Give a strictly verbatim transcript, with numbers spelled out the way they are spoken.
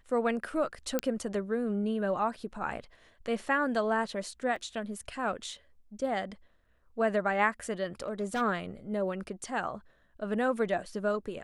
for when Crook took him to the room Nemo occupied, they found the latter stretched on his couch, dead, whether by accident or design no one could tell, of an overdose of opium.